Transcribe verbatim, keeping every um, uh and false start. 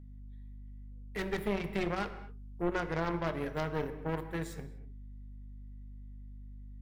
En definitiva, una gran variedad de deportes